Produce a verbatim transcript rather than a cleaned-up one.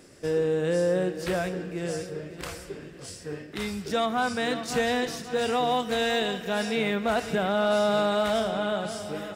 جنگ اینجا همه چشم به راه غنیمت است.